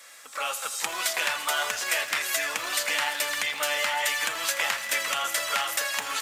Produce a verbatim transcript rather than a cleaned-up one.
Просто пушка, малышка, безделушка, любимая игрушка. Ты просто, просто пушка.